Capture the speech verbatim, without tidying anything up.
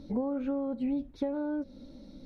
Aujourd'hui quinze